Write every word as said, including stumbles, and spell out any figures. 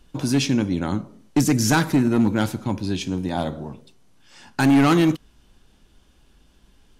composition of Iran is exactly the demographic composition of the Arab world. And Iranian